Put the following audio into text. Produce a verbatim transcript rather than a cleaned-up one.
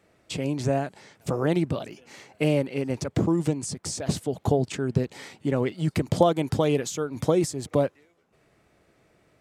change that for anybody. And, and it's a proven successful culture that, you know, it, you can plug and play it at certain places, but